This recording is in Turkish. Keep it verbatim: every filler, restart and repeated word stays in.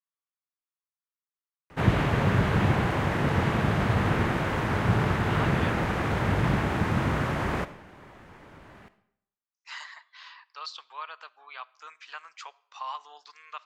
Dostum bu arada bu yaptığın planın çok pahalı olduğunun da